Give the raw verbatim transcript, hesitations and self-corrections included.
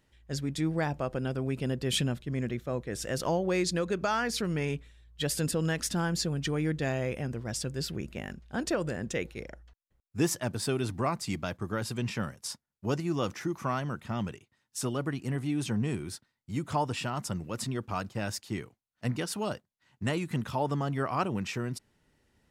as we do wrap up another weekend edition of Community Focus. As always, no goodbyes from me, just until next time, so enjoy your day and the rest of this weekend. Until then, take care. This episode is brought to you by Progressive Insurance. Whether you love true crime or comedy, celebrity interviews or news, you call the shots on what's in your podcast queue. And guess what? Now you can call them on your auto insurance.